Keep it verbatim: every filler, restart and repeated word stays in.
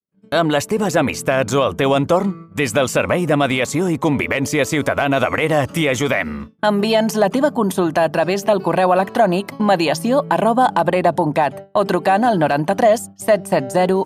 Amb les teves amistats o el teu entorn, des del Servei de Mediació i Convivència Ciutadana d'Abrera t'hi ajudem. Envia'ns la teva consulta a través del correu electrònic mediació arroba abrera punt cat o trucant al noranta-tres set cents zero